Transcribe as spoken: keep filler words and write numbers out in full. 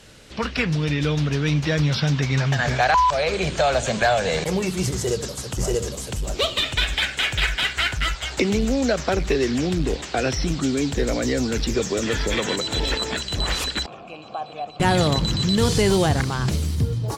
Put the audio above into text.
¿Por qué muere el hombre veinte años antes que la mujer? Al carajo él y todos los empleados de él. Es muy difícil ser heterosexual. Ser heterosexual. En ninguna parte del mundo a las cinco y veinte de la mañana una chica puede andar sola por la calle. Que el patriarcado no te duerma.